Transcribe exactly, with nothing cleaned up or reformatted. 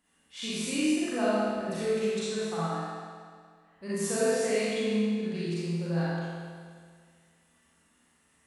She seized the club and threw it into the fire, and so saved me the beating for that.